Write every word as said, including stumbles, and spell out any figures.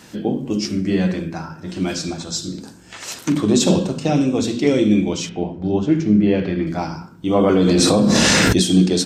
그리고 또 준비해야 된다 이렇게 말씀하셨습니다. 도대체 어떻게 하는 것이 깨어있는 것이고 무엇을 준비해야 되는가, 이와 관련해서 예수님께서